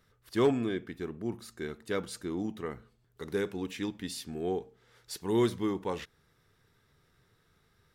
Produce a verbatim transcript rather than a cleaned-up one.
В темное петербургское октябрьское утро, когда я получил письмо с просьбой пожаловать,